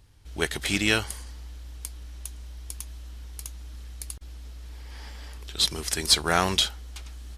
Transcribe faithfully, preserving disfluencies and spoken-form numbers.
Wikipedia. Just move things around.